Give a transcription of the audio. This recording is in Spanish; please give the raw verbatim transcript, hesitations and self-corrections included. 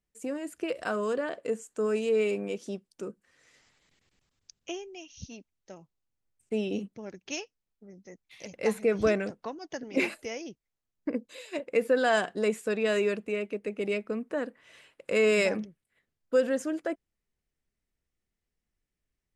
cuestión es que ahora estoy en Egipto. En Egipto. ¿Y Sí, por qué de- estás es en que bueno, Egipto? ¿Cómo terminaste ahí? esa es la, la historia divertida que te quería contar. Eh, Dale. pues resulta